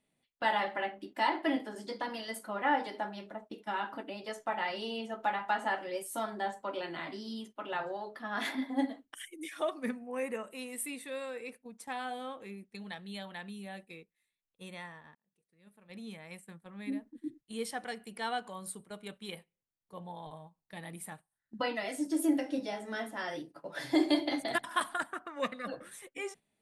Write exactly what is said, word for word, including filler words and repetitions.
para practicar, pero entonces yo también les cobraba, yo también practicaba con ellos para eso, para pasarles sondas por la nariz, por la boca. Dios, me muero. Eh, sí, yo he escuchado, eh, tengo una amiga, una amiga que era, que estudió enfermería, es enfermera, y ella practicaba con su propio pie, como canalizar. Bueno, eso yo siento que ya es más sádico. Bueno, ella